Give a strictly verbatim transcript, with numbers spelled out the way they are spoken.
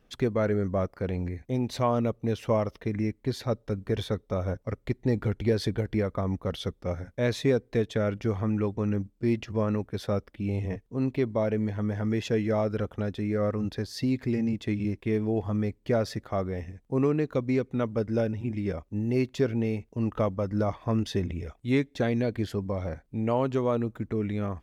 اس کے بارے میں بات کریں گے۔ انسان اپنے سوارتھ کے لیے کس حد تک گر سکتا ہے اور کتنے گھٹیا سے گھٹیا کام کر سکتا ہے۔ ایسے اتیاچار جو ہم لوگوں نے بے جوانوں کے ساتھ کیے ہیں ان کے بارے میں ہمیں ہمیشہ یاد رکھنا چاہیے اور ان سے سیکھ لینی چاہیے کہ وہ ہمیں کیا سکھا گئے ہیں۔ انہوں نے کبھی اپنا بدلہ نہیں لیا، نیچر نے ان کا بدلہ ہم سے لیا۔ یہ ایک چائنا کی صوبہ ہے۔ نوجوانوں کی ٹولیاں